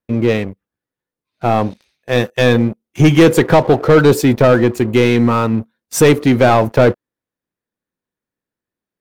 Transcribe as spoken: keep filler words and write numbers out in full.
game. Um, and, and he gets a couple courtesy targets a game on safety valve type